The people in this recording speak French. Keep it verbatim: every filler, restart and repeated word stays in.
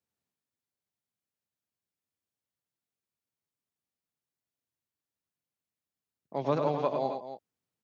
On va, on va, on,